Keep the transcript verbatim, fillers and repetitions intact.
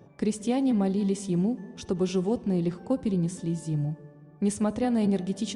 Крестьяне молились ему, чтобы животные легко перенесли зиму. Несмотря на энергетическую